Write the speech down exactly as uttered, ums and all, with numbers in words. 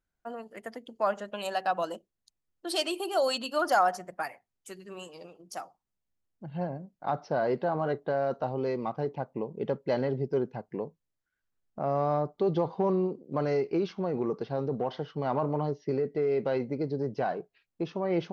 মানে এটা তো একটু পর্যটন এলাকা বলে, তো সেদিক থেকে ওই দিকেও যাওয়া যেতে পারে যদি তুমি উম, চাও। হ্যাঁ, আচ্ছা, এটা আমার একটা তাহলে মাথায় থাকলো, এটা প্ল্যানের ভিতরে থাকলো। আহ তো যখন মানে এই সময়গুলোতে সাধারণত বর্ষার সময় আমার মনে হয় সিলেটে বা এইদিকে যদি যাই, এই সময় এই